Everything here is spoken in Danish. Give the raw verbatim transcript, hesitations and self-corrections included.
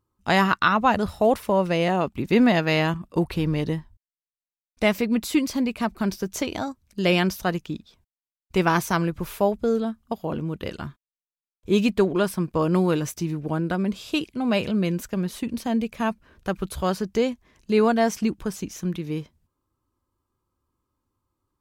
Og jeg har arbejdet hårdt for at være og blive ved med at være okay med det. Da jeg fik mit synshandicap konstateret, lagde jeg en strategi. Det var at samle på forbilleder og rollemodeller. Ikke idoler som Bono eller Stevie Wonder, men helt normale mennesker med synshandicap, der på trods af det lever deres liv præcis som de vil.